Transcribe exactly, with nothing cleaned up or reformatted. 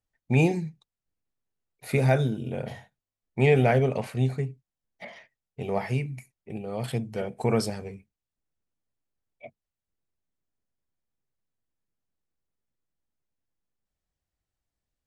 مين في هل مين اللاعب الأفريقي الوحيد اللي واخد كرة ذهبية؟